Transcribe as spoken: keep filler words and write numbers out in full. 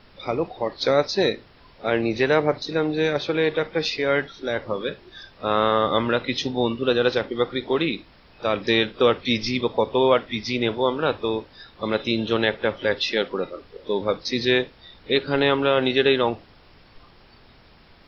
ভালো খরচা আছে। আর নিজেরা ভাবছিলাম যে আসলে এটা একটা শেয়ার্ড ফ্ল্যাট হবে। আমরা কিছু বন্ধুরা যারা চাকরি বাকরি করি তাদের তো আর পিজি বা কত আর পিজি নেব আমরা, তো আমরা তিনজনে একটা ফ্ল্যাট শেয়ার করে থাকবো। তো ভাবছি যে এখানে আমরা নিজেরাই রং